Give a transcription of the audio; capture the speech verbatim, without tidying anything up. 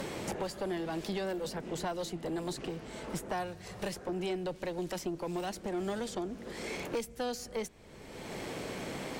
puesto en el banquillo de los acusados y tenemos que estar respondiendo preguntas incómodas, pero no lo son. Estos... estos